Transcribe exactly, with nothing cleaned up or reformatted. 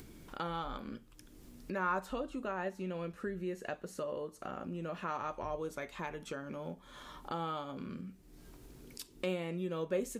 Um, now I told you guys, you know, in previous episodes, um, you know, how I've always like had a journal. Um, and, you know, basically